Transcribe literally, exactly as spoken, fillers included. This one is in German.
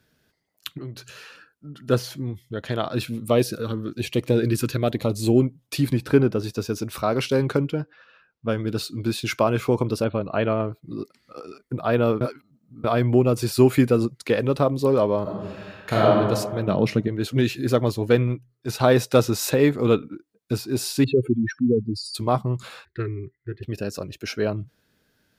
Und das, ja, keine Ahnung, ich weiß, ich stecke da in dieser Thematik halt so tief nicht drin, dass ich das jetzt in Frage stellen könnte, weil mir das ein bisschen spanisch vorkommt, dass einfach in einer, in einer, in einem Monat sich so viel da geändert haben soll, aber keine Ahnung, wenn das am Ende ausschlaggebend ist. Und ich, ich sag mal so, wenn es heißt, dass es safe oder es ist sicher für die Spieler, das zu machen, dann werde ich mich da jetzt auch nicht beschweren.